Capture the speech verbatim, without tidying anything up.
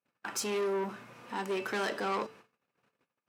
to have the acrylic go.